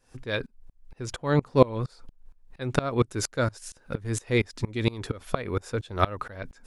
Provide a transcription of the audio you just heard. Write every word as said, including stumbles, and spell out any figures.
looked at his torn clothes and thought with disgust of his haste in getting into a fight with such an autocrat.